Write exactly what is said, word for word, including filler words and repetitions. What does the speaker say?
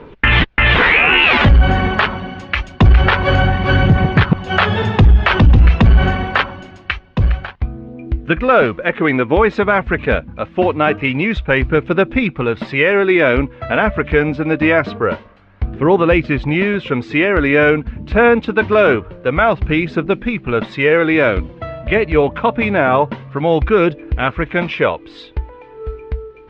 The Globe, echoing the voice of Africa, a fortnightly newspaper for the people of Sierra Leone and Africans in the diaspora. For all the latest news from Sierra Leone, turn to The Globe, the mouthpiece of the people of Sierra Leone. Get your copy now from all good African shops.